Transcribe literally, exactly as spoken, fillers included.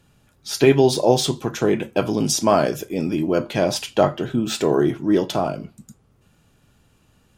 Stables also portrayed Evelyn Smythe in the webcast Doctor Who story "Real Time".